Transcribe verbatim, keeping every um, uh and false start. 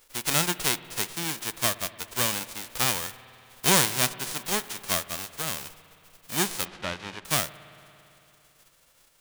He can undertake to heave Jakark off the throne and seize power, or he has to support Jakark on the throne. You're subsidizing Jakark.